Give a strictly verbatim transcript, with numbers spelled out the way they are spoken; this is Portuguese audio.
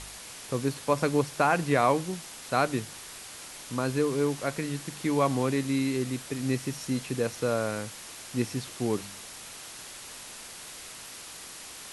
Talvez tu possa gostar de algo, sabe? Mas eu, eu acredito que o amor, ele, ele pre- necessite dessa, desse esforço.